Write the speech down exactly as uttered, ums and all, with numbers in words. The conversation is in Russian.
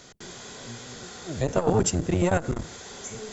Это очень приятно.